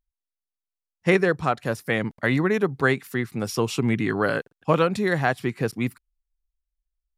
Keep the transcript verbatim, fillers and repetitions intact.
Hey there, podcast fam. Are you ready to break free from the social media rut? Hold on to your hatch because we've